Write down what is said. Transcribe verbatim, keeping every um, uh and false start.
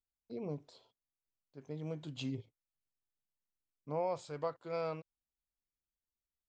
E muito. Depende muito do dia. Nossa, é bacana.